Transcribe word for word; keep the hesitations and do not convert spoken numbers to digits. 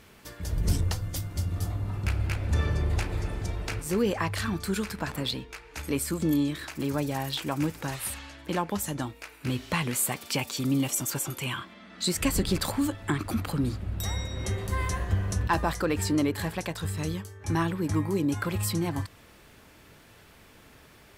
Zoé et Accra ont toujours tout partagé. Les souvenirs, les voyages, leurs mots de passe et leurs brosses à dents. Mais pas le sac Jackie mille neuf cent soixante et un. Jusqu'à ce qu'ils trouvent un compromis. À part collectionner les trèfles à quatre feuilles, Marlou et Gogo aimaient collectionner avant